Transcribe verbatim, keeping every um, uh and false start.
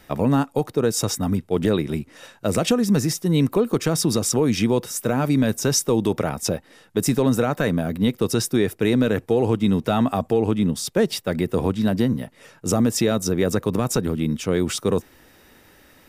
a vlna, o ktoré sa s nami podelili. Začali sme zistením, koľko času za svoj život strávime cestou do práce. Veď si to len zrátajme, ak niekto cestuje v priemere pol hodinu tam a pol hodinu späť, tak je to hodina denne. Za mesiac viac ako dvadsať hodín, čo je už skoro